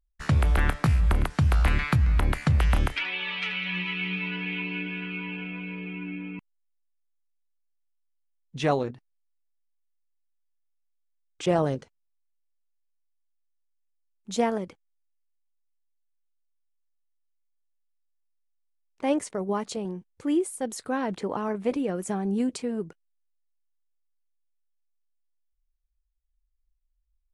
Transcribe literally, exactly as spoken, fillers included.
Gelid. Gelid. Gelid. Thanks for watching. Please subscribe to our videos on YouTube.